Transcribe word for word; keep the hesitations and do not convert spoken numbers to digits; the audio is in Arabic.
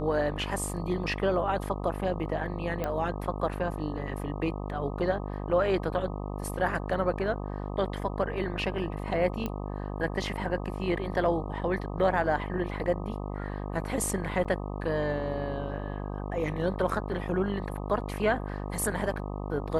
ومش حاسس ان دي المشكله لو قاعد تفكر فيها بتأني يعني، او قاعد تفكر فيها في ال- في البيت او كده، اللي هو ايه، انت تقعد تستريح على الكنبه كده، تقعد تفكر ايه المشاكل اللي في حياتي، هتكتشف حاجات كتير. انت لو حاولت تدور على حلول الحاجات دي هتحس ان حياتك آه، يعني لو انت لو خدت الحلول اللي انت فكرت فيها، تحس ان حياتك اتغيرت